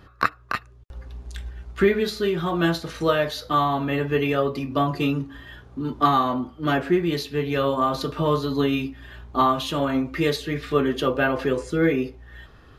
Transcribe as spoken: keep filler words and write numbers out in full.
Previously, Huntmaster Flex um, made a video debunking um, my previous video uh, supposedly uh, showing P S three footage of Battlefield three.